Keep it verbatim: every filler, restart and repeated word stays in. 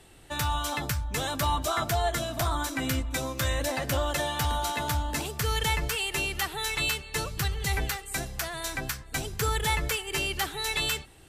मैं बाबा बरवानी तू मेरे दौरे मैं गोरा तेरी रहनी तू मन न सका मैं गोरा तेरी रहनी